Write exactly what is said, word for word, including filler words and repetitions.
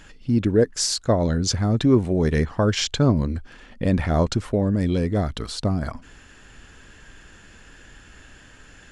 he directs scholars how to avoid a harsh tone and how to form a legato style.